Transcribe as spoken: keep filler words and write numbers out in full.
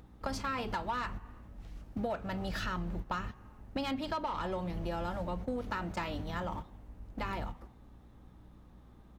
ก็ใช่แต่ว่าบทมันมีคำถูกปะไม่งั้นพี่ก็บอกอารมณ์อย่างเดียวแล้วหนูก็พูดตามใจอย่างเงี้ยหรอได้หรอ